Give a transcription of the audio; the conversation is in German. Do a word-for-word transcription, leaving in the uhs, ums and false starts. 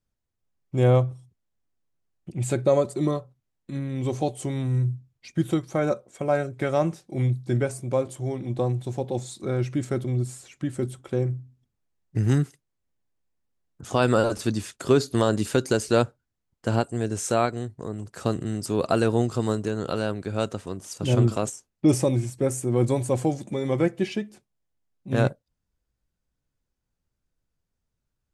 Ja, ich sag damals immer, mh, sofort zum Spielzeugverleih gerannt, um den besten Ball zu holen und dann sofort aufs äh, Spielfeld, um das Spielfeld zu claimen. Mhm. Vor allem, als wir die Größten waren, die Viertklässler, da hatten wir das Sagen und konnten so alle rumkommandieren und alle haben gehört auf uns. Das war Ja, schon das, krass. das fand ich das Beste, weil sonst davor wurde man immer weggeschickt. Mhm. Ja.